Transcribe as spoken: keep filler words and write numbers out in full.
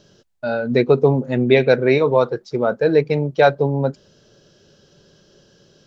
अ, देखो तुम एमबीए कर रही हो, बहुत अच्छी बात है, लेकिन क्या तुम